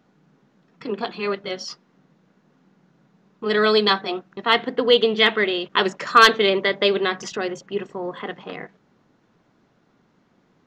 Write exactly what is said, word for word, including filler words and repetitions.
Couldn't cut hair with this. Literally nothing. If I put the wig in jeopardy, I was confident that they would not destroy this beautiful head of hair.